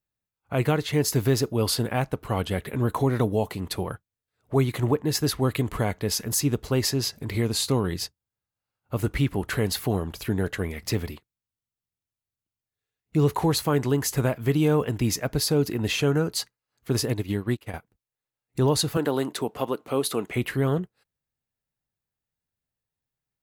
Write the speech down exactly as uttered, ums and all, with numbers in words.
I got a chance to visit Wilson at the project and recorded a walking tour, where you can witness this work in practice and see the places and hear the stories of the people transformed through nurturing activity. You'll of course find links to that video and these episodes in the show notes for this end-of-year recap. You'll also find a link to a public post on Patreon